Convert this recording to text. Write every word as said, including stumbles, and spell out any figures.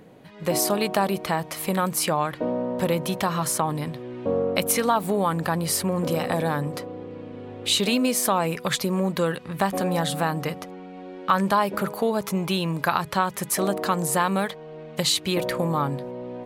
dhe solidaritet financiar për Edita Hasanin, e cila vuan nga një smundje e rëndë. Shërimi i saj është i mundur vetëm jashtë vendit, andaj kërkohet ndihmë nga ata të cilët kanë zemër dhe shpirt human.